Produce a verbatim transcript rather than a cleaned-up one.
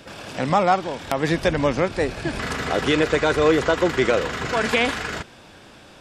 El más largo, a ver si tenemos suerte. Aquí en este caso hoy está complicado. ¿Por qué?